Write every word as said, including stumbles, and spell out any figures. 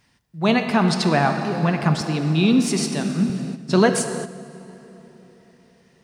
when it comes to our when it comes to the immune system, so let's